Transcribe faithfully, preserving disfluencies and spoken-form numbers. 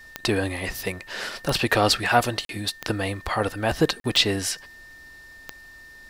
doing anything. That's because we haven't used the main part of the method, which is